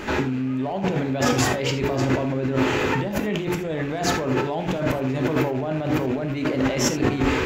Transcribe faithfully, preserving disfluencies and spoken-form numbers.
in long-term investment, especially Pastor Palma Definitely if you invest for long term, for example for one month or one week in S L P,